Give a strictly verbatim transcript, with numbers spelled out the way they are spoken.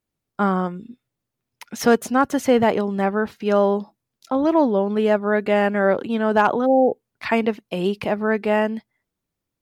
Um, so it's not to say that you'll never feel a little lonely ever again, or, you know, that little kind of ache ever again.